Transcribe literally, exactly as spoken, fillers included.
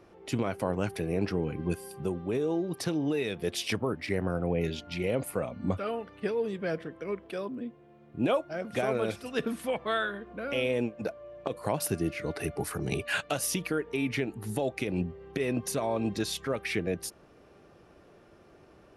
To my far left, an android with the will to live. It's Jabert jammering away his jam from. Don't kill me, Patrick. Don't kill me. Nope. I have gotta... so much to live for. No. And across the digital table from me, a secret agent Vulcan bent on destruction. It's